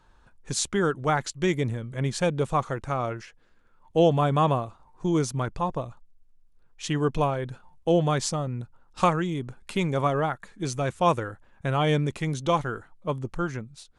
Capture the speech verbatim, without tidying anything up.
His spirit waxed big in him, and he said to Fakhr-Taj, "O my mamma, who is my papa?" She replied, "O my son, Gharib, king of Irak, is thy father, and I am the king's daughter of the Persians.